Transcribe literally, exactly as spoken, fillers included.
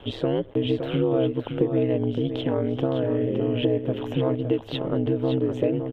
du son. J'ai toujours euh, beaucoup aimé la musique et en même temps, euh, j'avais pas forcément envie d'être sur un devant de scène.